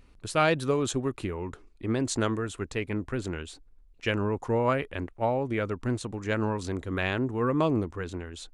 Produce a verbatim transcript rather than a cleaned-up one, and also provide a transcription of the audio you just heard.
Besides those who were killed, immense numbers were taken prisoners. General Croy and all the other principal generals in command were among the prisoners.